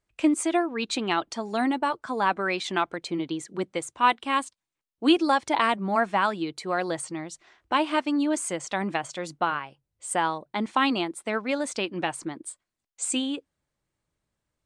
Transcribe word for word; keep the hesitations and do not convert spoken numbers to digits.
consider reaching out to learn about collaboration opportunities with this podcast. We'd love to add more value to our listeners by having you assist our investors buy, sell, and finance their real estate investments. See